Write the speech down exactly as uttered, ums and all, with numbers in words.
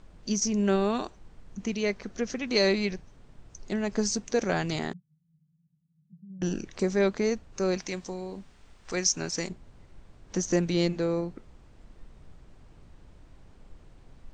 Y si no, diría que preferiría vivir en una casa subterránea. L- Qué feo que todo el tiempo, pues no sé, te estén viendo.